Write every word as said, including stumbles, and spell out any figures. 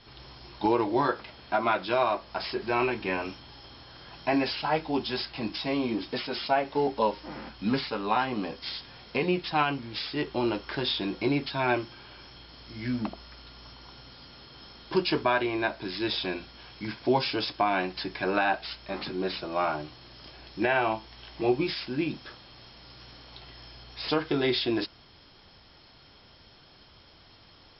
Go to work. At my job, I sit down again. And the cycle just continues. It's a cycle of misalignments. Anytime you sit on a cushion, anytime you put your body in that position, you force your spine to collapse and to misalign. Now, when we sleep, circulation is